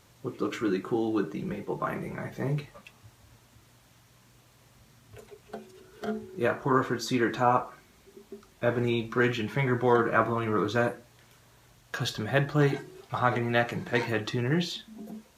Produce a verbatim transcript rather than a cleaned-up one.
which looks really cool with the maple binding, I think. Yeah, Porterford cedar top, ebony bridge and fingerboard, abalone rosette, custom head plate, mahogany neck and peg head tuners,